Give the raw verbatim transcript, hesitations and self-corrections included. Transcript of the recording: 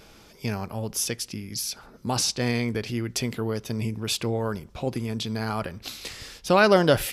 you know, an old sixties Mustang that he would tinker with and he'd restore and he'd pull the engine out. And so I learned a,